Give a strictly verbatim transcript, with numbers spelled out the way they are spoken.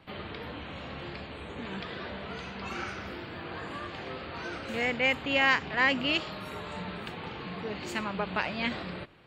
Dede Tia lagi sama bapaknya.